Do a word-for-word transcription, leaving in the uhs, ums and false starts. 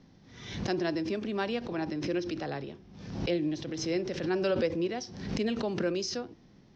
tanto en atención primaria como en atención hospitalaria. El, nuestro presidente, Fernando López Miras, tiene el compromiso